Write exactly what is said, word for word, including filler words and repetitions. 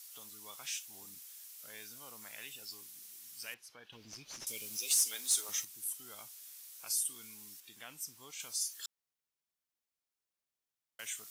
dann so überrascht wurden. Weil, sind wir doch mal ehrlich, also seit zweitausendsiebzehn, zweitausendsechzehn, wenn nicht sogar schon viel früher, hast du in den ganzen Wirtschaftskreis